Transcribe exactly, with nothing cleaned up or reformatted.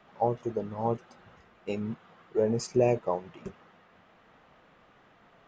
or to the north in Venezia County.